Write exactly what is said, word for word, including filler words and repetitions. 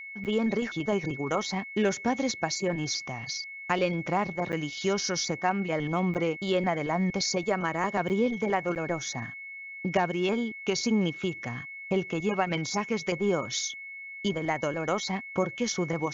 bien rígida y rigurosa, los padres pasionistas. Al entrar de religiosos se cambia el nombre y en adelante se llamará Gabriel de la Dolorosa. Gabriel, que significa el que lleva mensajes de Dios. Y de la Dolorosa, porque su devoción